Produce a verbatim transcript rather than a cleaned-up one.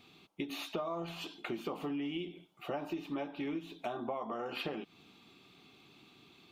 It stars Christopher Lee, Francis Matthews and Barbara Shelley.